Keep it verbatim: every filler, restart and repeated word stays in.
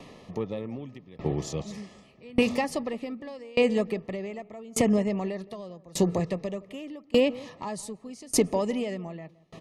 Puede tener múltiples usos. En el caso, por ejemplo, de lo que prevé la provincia, no es demoler todo, por supuesto, pero ¿qué es lo que a su juicio se podría demoler?